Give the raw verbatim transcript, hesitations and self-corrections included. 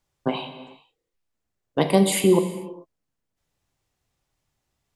واحد. ما كانش في و